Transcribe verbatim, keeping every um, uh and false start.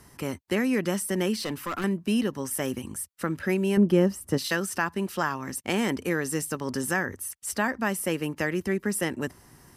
They're your destination for unbeatable savings. From premium gifts to show-stopping flowers and irresistible desserts. Start by saving thirty-three percent with